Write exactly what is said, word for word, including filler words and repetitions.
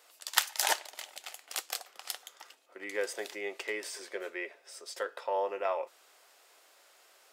What do you guys think the encased is going to be? So start calling it out.